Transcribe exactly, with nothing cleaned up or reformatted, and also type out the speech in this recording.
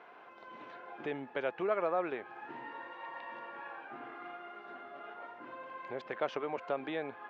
Temperatura agradable. En este caso vemos también